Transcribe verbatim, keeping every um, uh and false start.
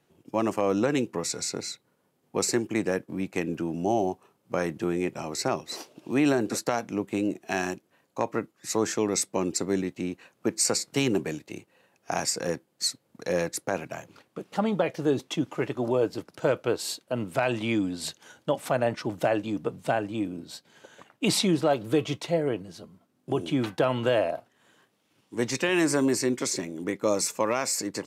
One of our learning processes was simply that we can do more by doing it ourselves. We learned to start looking at corporate social responsibility with sustainability as its, its paradigm. But coming back to those two critical words of purpose and values, not financial value, but values, issues like vegetarianism, what mm. you've done there. Vegetarianism is interesting because for us it